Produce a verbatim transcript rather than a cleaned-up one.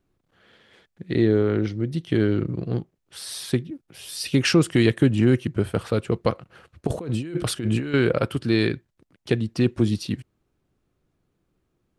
Et euh, je me dis que on- c'est c'est quelque chose qu'il n'y a que Dieu qui peut faire ça, tu vois pas. Pourquoi Dieu? Parce que Dieu a toutes les qualités positives.